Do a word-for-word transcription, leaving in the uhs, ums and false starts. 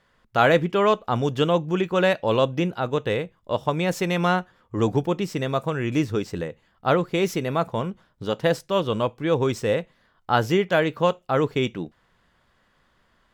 তাৰে ভিতৰত আমোদজনক বুলি ক'লে অলপ দিন আগতে অসমীয়া চিনেমা ৰঘুপতি চিনেমাখন ৰিলিজ হৈছিলে আৰু সেই চিনেমাখন যথেষ্ট জনপ্ৰিয় হৈছে আজিৰ তাৰিখত আৰু সেইটো